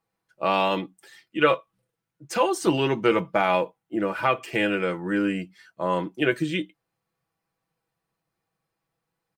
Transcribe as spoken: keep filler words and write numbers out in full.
Um, you know, tell us a little bit about, you know, how Canada really, um, you know, because you,